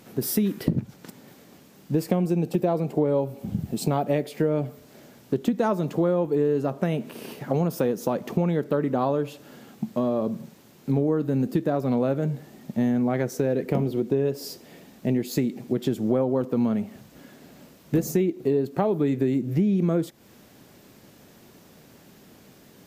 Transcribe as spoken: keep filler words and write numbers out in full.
The seat, this comes in the two thousand twelve. It's not extra. The two thousand twelve is, I think, I want to say it's like twenty or thirty dollars uh, more than the two thousand eleven. And like I said, it comes with this and your seat, which is well worth the money. This seat is probably the, the most